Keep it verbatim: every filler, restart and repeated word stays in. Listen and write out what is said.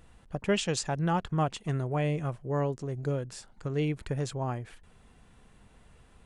Patricius had not much in the way of worldly goods to leave to his wife.